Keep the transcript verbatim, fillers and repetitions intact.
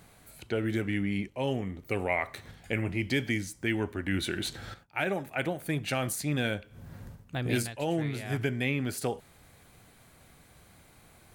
W W E owned The Rock, and when he did these, they were producers. I don't. I don't think John Cena I mean, is owned. True, yeah. The name is still.